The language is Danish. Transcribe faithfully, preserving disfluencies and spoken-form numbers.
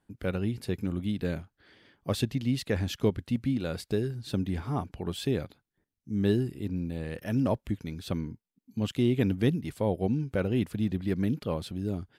batteriteknologi der, og så de lige skal have skubbet de biler afsted, som de har produceret, med en øh, anden opbygning, som måske ikke er nødvendig for at rumme batteriet, fordi det bliver mindre og så videre,